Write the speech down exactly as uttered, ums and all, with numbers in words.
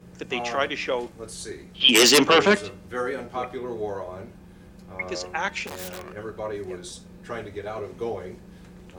that they uh, try to show. Let's see. He is imperfect. There was a very unpopular war on. Because um, actually, everybody was trying to get out of going.